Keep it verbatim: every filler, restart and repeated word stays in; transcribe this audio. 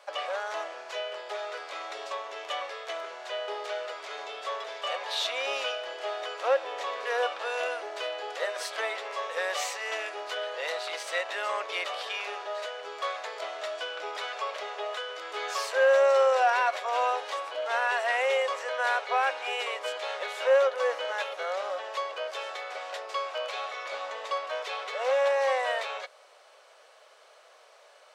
And she buttoned her boots and straightened her suit, and she said, don't get cute. So I forced my hands in my pockets and filled with my thumbs, and